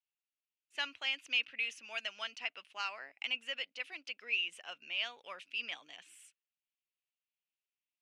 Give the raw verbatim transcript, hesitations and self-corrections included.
Some plants may produce more than one type of flower and exhibit different degrees of male or femaleness.